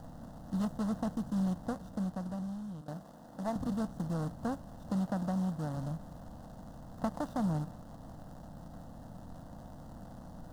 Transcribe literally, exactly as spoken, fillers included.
Если вы хотите иметь то, что никогда не имели, вам придется делать то, что никогда не делали. Коко Шанель.